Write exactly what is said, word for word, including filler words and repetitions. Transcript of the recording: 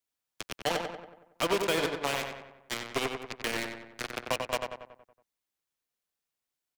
I would say that